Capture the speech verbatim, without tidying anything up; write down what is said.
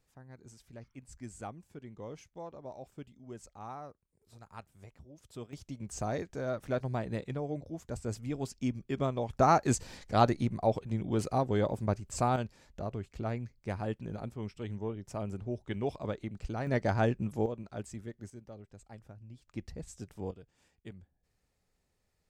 angefangen hat, ist es vielleicht insgesamt für den Golfsport, aber auch für die U S A so eine Art Weckruf zur richtigen Zeit, der vielleicht nochmal in Erinnerung ruft, dass das Virus eben immer noch da ist, gerade eben auch in den U S A, wo ja offenbar die Zahlen dadurch klein gehalten, in Anführungsstrichen wurden, die Zahlen sind hoch genug, aber eben kleiner gehalten wurden, als sie wirklich sind, dadurch, dass einfach nicht getestet wurde im